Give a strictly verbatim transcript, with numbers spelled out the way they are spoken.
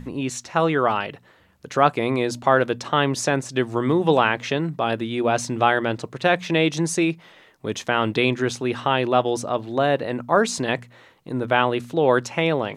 East Telluride. The trucking is part of a time-sensitive removal action by the U S Environmental Protection Agency, which found dangerously high levels of lead and arsenic in the valley floor tailing.